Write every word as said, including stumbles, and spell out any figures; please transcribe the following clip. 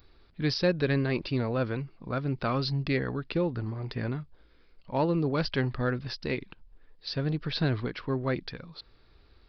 It is said that in nineteen eleven, eleven thousand deer were killed in Montana, all in the western part of the state, seventy percent of which were whitetails.